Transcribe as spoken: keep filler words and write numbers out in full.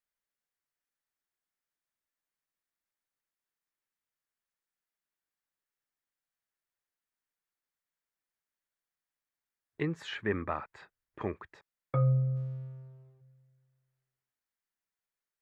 Ins Schwimmbad. Punkt.